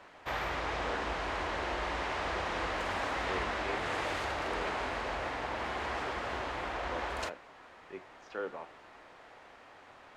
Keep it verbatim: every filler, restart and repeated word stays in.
They started off